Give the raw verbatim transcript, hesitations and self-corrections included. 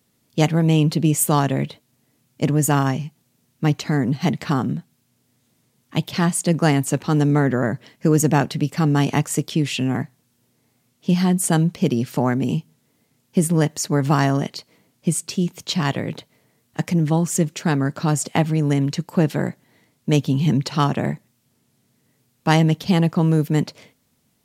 yet remained to be slaughtered. It was I. My turn had come. I cast a glance upon the murderer who was about to become my executioner. He had some pity for me. His lips were violet, his teeth chattered. A convulsive tremor caused every limb to quiver, making him totter. By a mechanical movement,